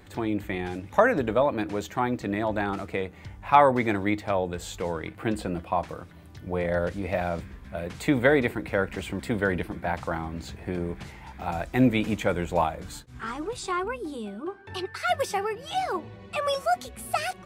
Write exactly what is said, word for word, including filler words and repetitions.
Twain fan. Part of the development was trying to nail down, okay, how are we going to retell this story, Prince and the Pauper, where you have uh, two very different characters from two very different backgrounds who uh, envy each other's lives. I wish I were you, and I wish I were you, and we look exactly